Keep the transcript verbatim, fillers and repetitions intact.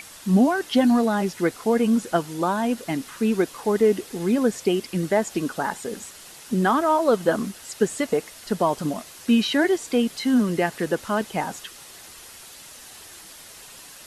More generalized recordings of live and pre-recorded real estate investing classes, not all of them specific to Baltimore. Be sure to stay tuned after the podcast